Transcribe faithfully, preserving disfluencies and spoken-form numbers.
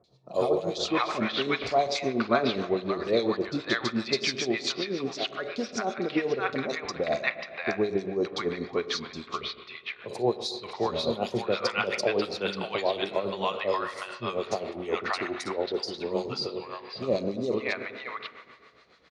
Oh, how do you switch from in classroom learning where you're there with the teacher to these digital screens? Our kids not going to be able to connect to that the way they would to an in-person teacher. Of course, of course. And I think that's, that's always been a lot of the argument of, you know, trying to reopen schools to all this as well. So, yeah, I mean, yeah,